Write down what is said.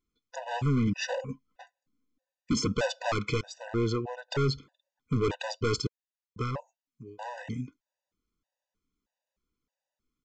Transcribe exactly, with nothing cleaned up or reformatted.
Hmm. It's the best podcast there is at what it does, and what it's best about Wolverine.